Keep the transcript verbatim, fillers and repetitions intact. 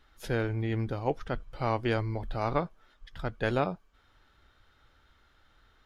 Zählen neben der Hauptstadt Pavia Mortara, Stradella